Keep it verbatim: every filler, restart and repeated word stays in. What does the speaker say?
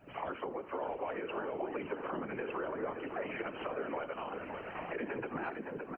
Partial withdrawal by Israel will lead to permanent Israeli occupation of southern Lebanon. It is in demand.